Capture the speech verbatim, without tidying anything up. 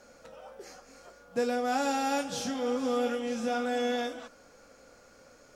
دل من شور میزنه